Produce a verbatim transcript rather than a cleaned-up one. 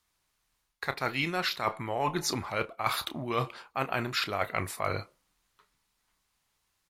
Katharina starb morgens um halb acht Uhr an einem Schlaganfall.